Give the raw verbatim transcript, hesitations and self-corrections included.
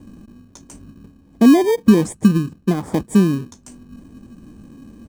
eleven plus three na fourteen.